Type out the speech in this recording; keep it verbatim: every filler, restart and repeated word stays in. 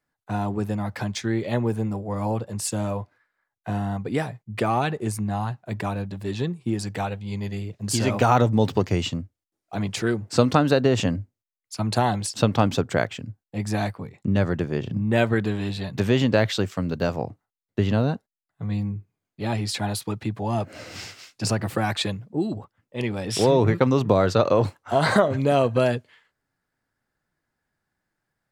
uh, within our country and within the world. And so, um, but yeah, God is not a God of division. He is a God of unity. And He's so, a God of multiplication. I mean, true. Sometimes addition. Sometimes. Sometimes subtraction. Exactly. Never division. Never division. Division's actually from the devil. Did you know that? I mean, yeah, he's trying to split people up. Just like a fraction. Ooh. Anyways. Whoa, here come those bars. Uh-oh. Oh, no, but